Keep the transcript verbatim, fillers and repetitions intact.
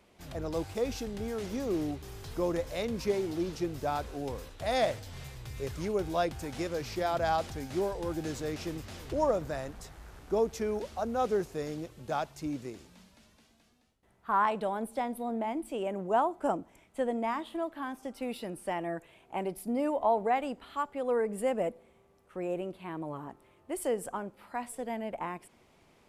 and a location near you, go to N J Legion dot org. And if you would like to give a shout out to your organization or event, go to another thing dot T V. Hi, Dawn Stenzel and Menti, and welcome to the National Constitution Center and its new, already popular exhibit, Creating Camelot. This is unprecedented access.